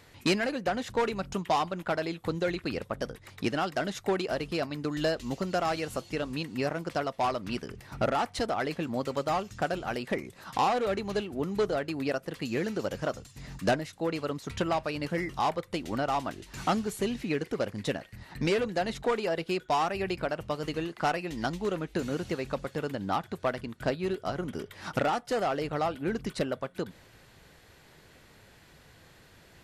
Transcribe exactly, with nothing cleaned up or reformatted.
இந்நிலையில் தனுஷ்கோடி மற்றும் பாம்பன் கடலில் கொந்தளிப்பு ஏற்பட்டது. இதனால் தனுஷ்கோடி அருகே அமைந்துள்ள முகுந்தராயர் சத்திரம் மீன் இறங்கு தள பாலம் மீது ராட்சத அலைகள் மோதுவதால் கடல் அலைகள் ஆறு அடி முதல் ஒன்பது அடி உயரத்திற்கு எழுந்து வருகிறது. தனுஷ்கோடி வரும் சுற்றுலா பயணிகள் ஆபத்தை உணராமல் அங்கு செல்ஃபி எடுத்து வருகின்றனர். மேலும் தனுஷ்கோடி அருகே பாறையடி கடற்பகுதிகள் கரையில் நங்கூரமிட்டு நிறுத்தி வைக்கப்பட்டிருந்த நாட்டுப்படகின் கயிறு அருந்து ராட்சத அலைகளால் இழுத்துச் செல்லப்பட்டு